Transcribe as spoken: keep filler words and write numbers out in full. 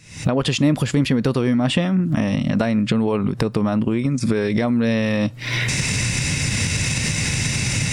למרות ששניהם חושבים שהם יותר טובים ממה שהם, עדיין ג'ון וול יותר טוב מאנדרו היגינס, וגם